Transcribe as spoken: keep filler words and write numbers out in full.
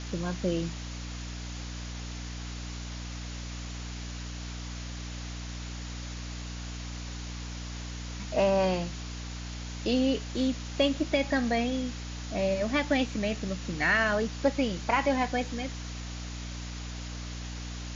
Te matei. É, e, e tem que ter também é, o reconhecimento no final. E tipo assim, pra ter o reconhecimento